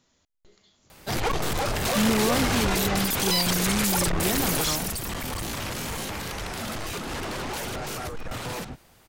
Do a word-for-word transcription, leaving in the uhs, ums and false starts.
Мелодии на пианино я набрал.